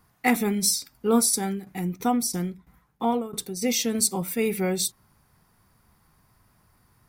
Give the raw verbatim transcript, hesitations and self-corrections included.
Evans, Lawson and Thompson all owed positions or favors